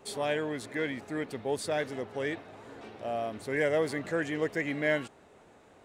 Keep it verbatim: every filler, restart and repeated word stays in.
Slider was good. He threw it to both sides of the plate. Um, so, yeah, that was encouraging. It looked like he managed